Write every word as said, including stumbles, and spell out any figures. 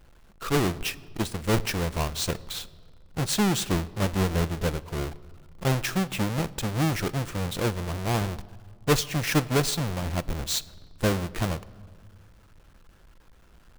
Courage is the virtue of our sex. And seriously, my dear Lady Delacour, I entreat you not to use your influence over my mind, lest you should lessen my happiness, though you cannot